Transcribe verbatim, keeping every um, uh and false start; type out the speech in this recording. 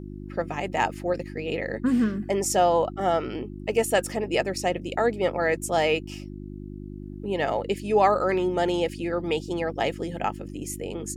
provide that for the creator. Mm-hmm. And so um, I guess that's kind of the other side of the argument where it's like, you know, if you are earning money, if you're making your livelihood off of these things,